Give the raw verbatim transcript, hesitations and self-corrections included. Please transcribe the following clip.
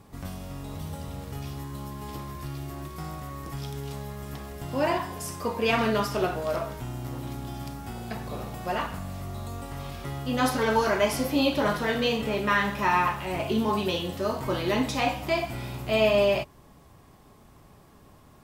Ora scopriamo il nostro lavoro. Eccolo, voilà. Il nostro lavoro adesso è finito, naturalmente manca eh, il movimento con le lancette. Eh,